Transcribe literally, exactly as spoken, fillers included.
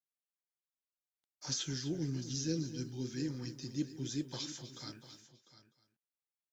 À ce jour, une dizaine de brevets ont été déposés par Focal.